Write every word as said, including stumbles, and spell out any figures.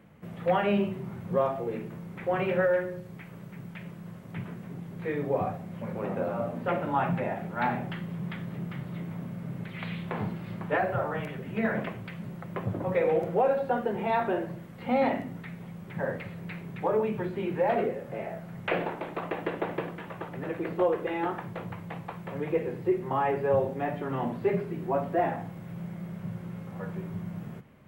twenty, roughly, twenty hertz to what? twenty thousand. Something like that, right? That's our range of hearing. Okay, well, what if something happens ten hertz? What do we perceive that is as? And then if we slow it down, and we get to Meisel metronome sixty, what's that? Heartbeat.